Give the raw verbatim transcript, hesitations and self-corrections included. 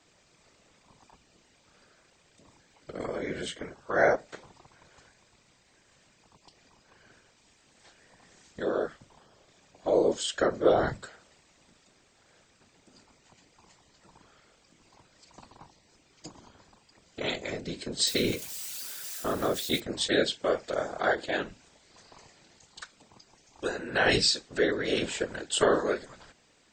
So you're just going to wrap your olive scud back. And you can see, I don't know if you can see this, but uh, I can. A nice variation. It's sort of like